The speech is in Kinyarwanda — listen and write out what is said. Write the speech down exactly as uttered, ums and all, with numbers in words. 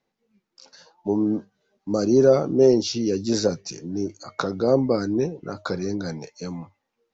Mu marira menshi yagize ati “Ni akagambane n'akarengane M.